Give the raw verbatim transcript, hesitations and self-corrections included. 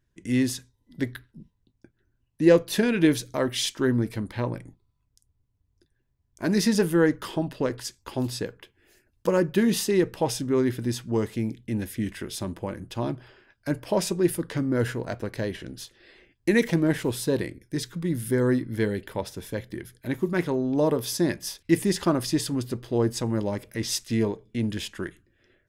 is the, the alternatives are extremely compelling. And this is a very complex concept, but I do see a possibility for this working in the future at some point in time, and possibly for commercial applications. In a commercial setting, this could be very, very cost effective, and it could make a lot of sense if this kind of system was deployed somewhere like a steel industry,